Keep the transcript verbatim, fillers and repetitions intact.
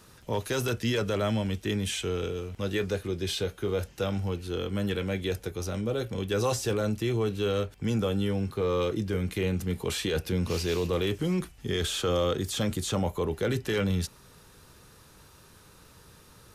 A kezdeti ijedelem, amit én is uh, nagy érdeklődéssel követtem, hogy uh, mennyire megijedtek az emberek, mert ugye ez azt jelenti, hogy uh, mindannyiunk uh, időnként, mikor sietünk, azért odalépünk, és uh, itt senkit sem akarok elítélni,